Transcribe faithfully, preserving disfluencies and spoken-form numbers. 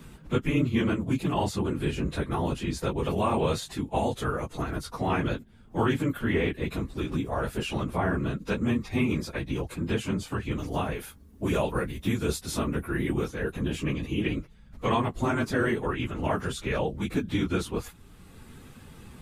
But being human, we can also envision technologies that would allow us to alter a planet's climate, or even create a completely artificial environment that maintains ideal conditions for human life. We already do this to some degree with air conditioning and heating, but on a planetary or even larger scale, we could do this with